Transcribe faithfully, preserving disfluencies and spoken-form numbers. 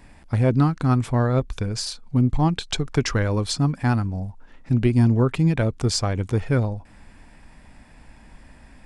I had not gone far up this when Pont took the trail of some animal and began working it up the side of the hill.